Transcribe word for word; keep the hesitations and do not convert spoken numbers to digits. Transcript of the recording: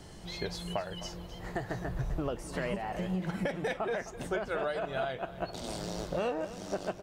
She just farts. Look straight at it. Looks her right in the eye.